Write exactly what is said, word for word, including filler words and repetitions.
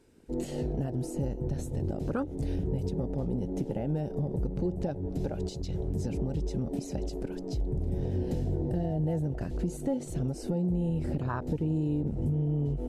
Nadam se da ste dobro. Nećemo pominjati vreme ovoga puta. Proći će. Zažmurit ćemo i sve će proći. E, ne znam kakvi ste, samosvojni, hrabri, m,